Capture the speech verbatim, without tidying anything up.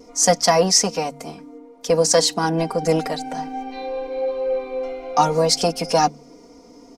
सच्चाई से कहते हैं कि वो सच मानने को दिल करता है, और वो इसलिए क्योंकि आप